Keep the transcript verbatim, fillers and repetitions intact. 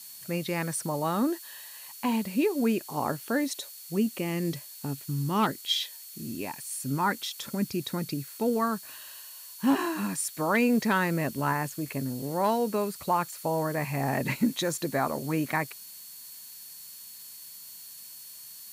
Me, Janice Malone, and here we are, first weekend of March. Yes, March twenty twenty-four. Ah, springtime at last. We can roll those clocks forward ahead in just about a week. I